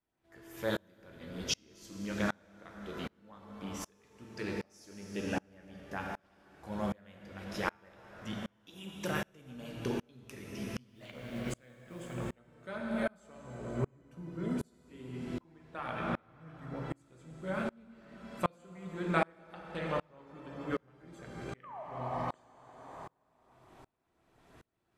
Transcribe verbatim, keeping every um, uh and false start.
Ferdi per gli amici e sul mio canale tratto di One Piece e tutte le passioni della mia vita, con ovviamente una chiave di intrattenimento incredibile. Tu sono Camucaglia, sono youtuber e commentare di One Piece da cinque anni, faccio video e live a tema proprio del mio canale di sempre che è One Piece.